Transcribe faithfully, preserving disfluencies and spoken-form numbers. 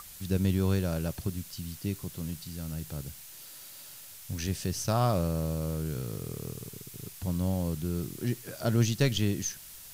d'améliorer la, la productivité quand on utilise un iPad. Donc j'ai fait ça euh, pendant de à Logitech. J'ai